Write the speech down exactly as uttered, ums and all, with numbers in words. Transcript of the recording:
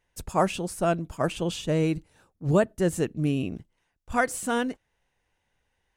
It's partial sun, partial shade. What does it mean? Part sun